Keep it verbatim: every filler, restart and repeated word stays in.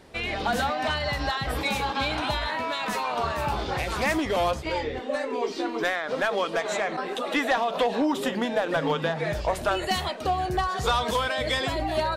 A ez nem igaz! Nem, nem old meg semmi. tizenhattól húszig mindent megold, de aztán... tizenhat tonna! Zangol reggeli!